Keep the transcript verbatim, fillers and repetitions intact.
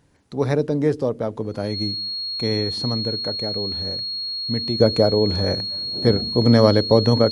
तो वो हैरत अंगेज़ तौर पे आपको बताएगी कि समंदर का क्या रोल है, मिट्टी का क्या रोल है, फिर उगने वाले पौधों का